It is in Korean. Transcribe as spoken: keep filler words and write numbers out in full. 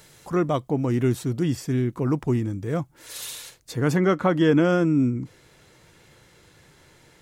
콜을 받고 뭐 이럴 수도 있을 걸로 보이는데요. 제가 생각하기에는